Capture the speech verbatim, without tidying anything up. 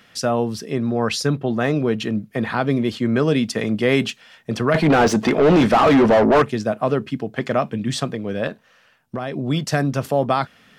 themselves in more simple language and, and having the humility to engage and to recognize that the only value of our work is that other people pick it up and do something with it, right? We tend to fall back